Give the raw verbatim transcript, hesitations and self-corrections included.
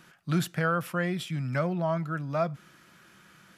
Loose paraphrase, you no longer love